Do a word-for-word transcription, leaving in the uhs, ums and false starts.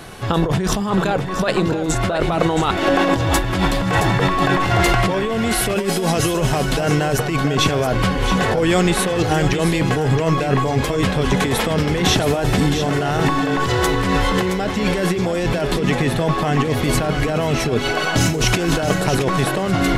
همراهی خواهم کرد و امروز در برنامه پایان سال دو هزار و هفده نزدیک می شود. پایان سال انجام بحران در بانک های تاجیکستان می شود یا نه؟ قیمت گاز مایع در تاجیکستان پنجاه فیصد گران شد. مشکل در قزاقستان